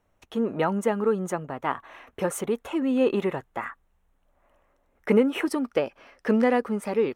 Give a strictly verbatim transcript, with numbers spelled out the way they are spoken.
긴 명장으로 인정받아 벼슬이 태위에 이르렀다. 그는 효종 때 금나라 군사를